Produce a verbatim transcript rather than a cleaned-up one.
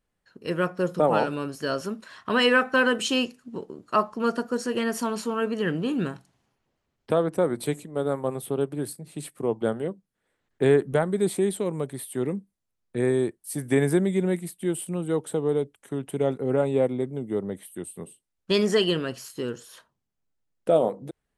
Evrakları Tamam. toparlamamız lazım. Ama evraklarda bir şey aklıma takılırsa gene sana sorabilirim, değil mi? Tabii tabii çekinmeden bana sorabilirsin. Hiç problem yok. Ee, ben bir de şeyi sormak istiyorum. Ee, siz denize mi girmek istiyorsunuz yoksa böyle kültürel öğren yerlerini mi görmek istiyorsunuz? Denize girmek istiyoruz. Tamam.